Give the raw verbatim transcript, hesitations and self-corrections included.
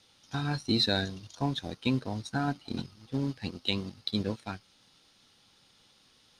巴士上剛才經過沙田雍平徑見到發